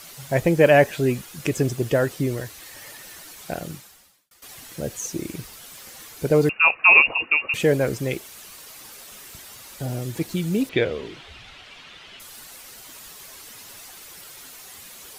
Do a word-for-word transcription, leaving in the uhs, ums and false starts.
I think that actually gets into the dark humor. Um, let's see. But that was a sharing that was Nate. Um, Vicky Miko.